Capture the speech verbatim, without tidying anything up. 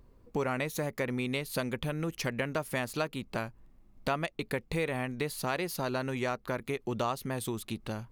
ਪੁਰਾਣੇ ਸਹਿਕਰਮੀ ਨੇ ਸੰਗਠਨ ਨੂੰ ਛੱਡਣ ਦਾ ਫੈਸਲਾ ਕੀਤਾ ਤਾਂ ਮੈਂ ਇਕੱਠੇ ਰਹਿਣ ਦੇ ਸਾਰੇ ਸਾਲਾਂ ਨੂੰ ਯਾਦ ਕਰਕੇ ਉਦਾਸ ਮਹਿਸੂਸ ਕੀਤਾ।